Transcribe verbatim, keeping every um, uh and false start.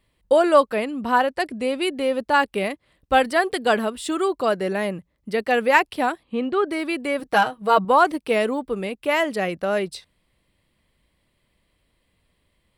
ओ लोकनि भारतक देवी देवताकेँ प्रजन्त गढ़ब शुरू कऽ देलनि जकर व्याख्या हिन्दू देवी देवता वा बोद्ध केँ रूपमे कयल जाइत अछि।